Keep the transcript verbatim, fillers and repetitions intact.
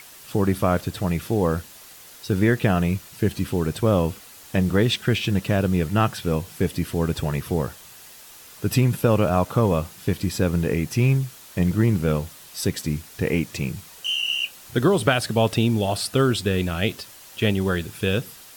forty-five to twenty-four, Sevier County, fifty-four to twelve, and Grace Christian Academy of Knoxville, fifty-four to twenty-four. The team fell to Alcoa, fifty-seven to eighteen, and Greenville, sixty to eighteen. The girls basketball team lost Thursday night, January the fifth,